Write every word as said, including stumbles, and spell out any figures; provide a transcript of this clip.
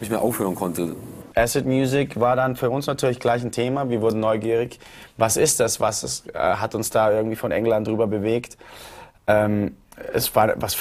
ich mehr aufhören konnte. Acid Music war dann für uns natürlich gleich ein Thema. Wir wurden neugierig. Was ist das? Was ist, äh, hat uns da irgendwie von England drüber bewegt? Ähm, es war was